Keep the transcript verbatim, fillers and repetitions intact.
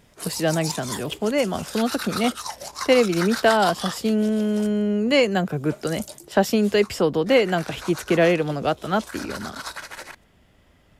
吉田凪さんの情報で、まあその時にねテレビで見た写真でなんかグッとね写真とエピソードでなんか引きつけられるものがあったなっていうような